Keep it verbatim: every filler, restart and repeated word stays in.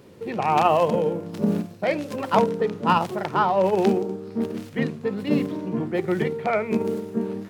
Die Maus senden aus dem Vaterhaus, willst den Liebsten du beglücken,